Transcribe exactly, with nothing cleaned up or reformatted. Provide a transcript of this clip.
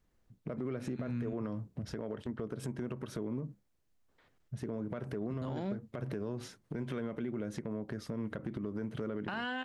La película así parte Mm, uno, no sé, como por ejemplo tres centímetros por segundo. Así como que parte uno, después no. parte dos dentro de la misma película, así como que son capítulos dentro de la película. Ah,